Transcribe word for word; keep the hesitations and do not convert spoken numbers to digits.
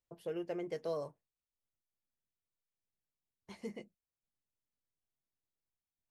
absolutamente todo.